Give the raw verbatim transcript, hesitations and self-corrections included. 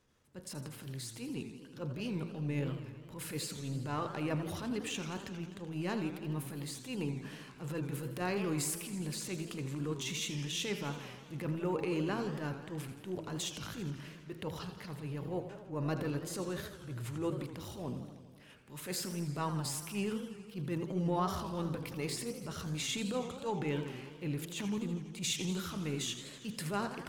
בצד הפלסטיני, רבין, אומר פרופסור ענבר, היה מוכן לפשרה טריטוריאלית עם הפלסטינים, אבל בוודאי לא הסכים לסגת לגבולות שישים ושבע, וגם לא העלה על דעתו ויתור על שטחים בתוך הקו הירוק. הוא עמד על הצורך בגבולות ביטחון. פרופסור ענבר מזכיר כי בנאומו האחרון בכנסת, בחמישי באוקטובר אלף תשע מאות תשעים וחמש, התווה את